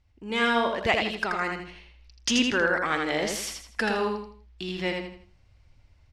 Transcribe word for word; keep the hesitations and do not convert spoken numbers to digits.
Now that you've gone deeper on this, go even